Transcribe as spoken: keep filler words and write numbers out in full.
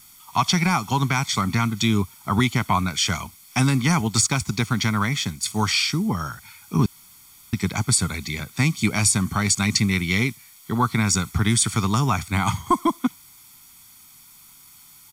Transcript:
I'll check it out. Golden Bachelor. I'm down to do a recap on that show. And then, yeah, we'll discuss the different generations for sure. Ooh, good episode idea. Thank you, S M Price nineteen eighty-eight. You're working as a producer for The Low Life now.